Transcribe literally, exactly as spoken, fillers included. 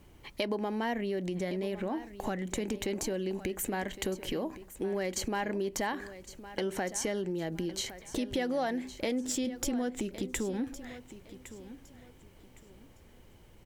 E boma mar Rio de Janeiro kod twenty twenty Olympics mar Tokyo, ng'wech mar mita elfu achiel mia abich. Kipyegon en chi Timothy Kitum